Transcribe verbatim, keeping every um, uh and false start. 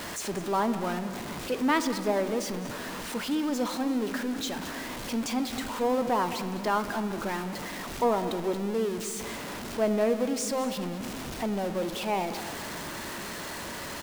As for the blind worm, it mattered very little, for he was a homely creature, content to crawl about in the dark underground or under wooden leaves, where nobody saw him and nobody cared.